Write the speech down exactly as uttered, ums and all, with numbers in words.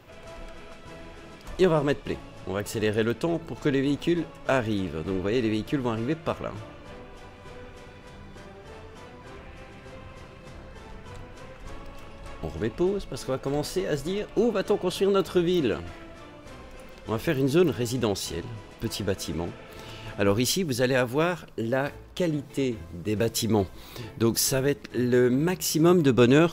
Et on va remettre play. On va accélérer le temps pour que les véhicules arrivent. Donc vous voyez, les véhicules vont arriver par là. On remet pause parce qu'on va commencer à se dire où va-t-on construire notre ville? On va faire une zone résidentielle, petit bâtiment. Alors ici, vous allez avoir la qualité des bâtiments. Donc ça va être le maximum de bonheur